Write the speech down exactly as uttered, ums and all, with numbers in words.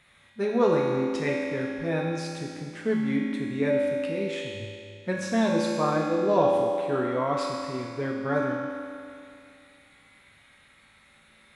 They willingly take their pens to contribute to the edification and satisfy the lawful curiosity of their brethren.